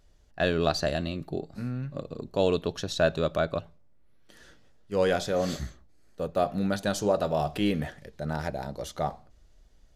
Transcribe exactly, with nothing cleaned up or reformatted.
älylaseja niin kuin mm. koulutuksessa ja työpaikoilla. Joo, ja se on tota, mun mielestä ihan suotavaakin, että nähdään, koska